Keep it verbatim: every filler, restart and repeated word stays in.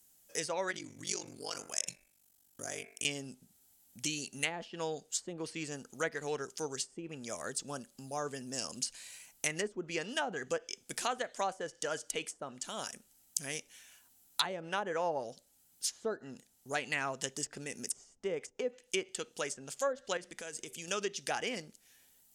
is already reeled one away, right? In the national single-season record holder for receiving yards, one Marvin Mims. And this would be another, but because that process does take some time, right? I am not at all certain right now that this commitment sticks if it took place in the first place, because if you know that you got in,